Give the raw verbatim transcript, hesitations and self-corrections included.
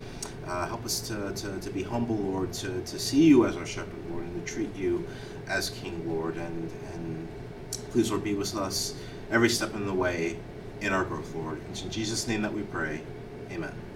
Uh, help us to, to, to be humble, Lord, to, to see you as our shepherd, Lord, and to treat you as King, Lord. And, and please, Lord, be with us every step in the way in our growth, Lord. It's in Jesus' name that we pray. Amen.